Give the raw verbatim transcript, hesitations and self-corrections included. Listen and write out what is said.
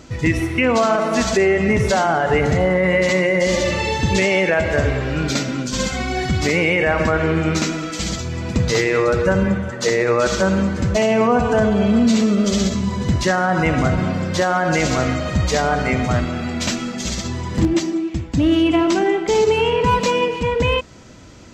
जिसके वास्ते निसार है मेरा तन मेरा मन। ए वतन ए वतन ए वतन, जाने मन जाने मन जाने मन। मेरा मुल्क मेरा